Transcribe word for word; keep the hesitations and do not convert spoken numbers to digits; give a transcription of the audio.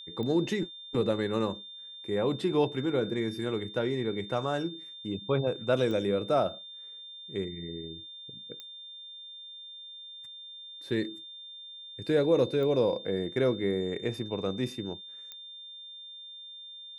Como un chico también, ¿o no? Que a un chico vos primero le tenés que enseñar lo que está bien y lo que está mal, y después darle la libertad. Eh, sí, estoy de acuerdo, estoy de acuerdo. Eh, creo que es importantísimo.